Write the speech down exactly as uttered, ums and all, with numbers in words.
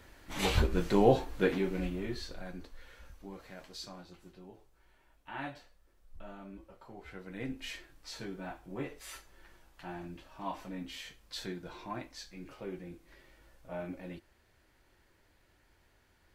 look at the door that you're going to use and work out the size of the door. Add um, a quarter of an inch to that width and half an inch to the height, including um, any